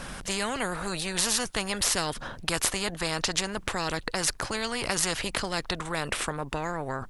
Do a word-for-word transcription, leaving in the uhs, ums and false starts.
The owner who uses a thing himself gets the advantage in the product as clearly as if he collected rent from a borrower.